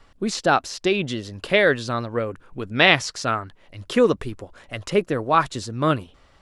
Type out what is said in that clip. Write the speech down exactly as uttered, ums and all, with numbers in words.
We stop stages and carriages on the road with masks on and kill the people and take their watches and money.